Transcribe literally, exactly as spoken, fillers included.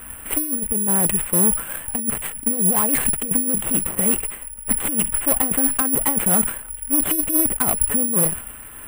you had been married before, and your wife had given you a keepsake to keep forever and ever, would you give it up to a lawyer?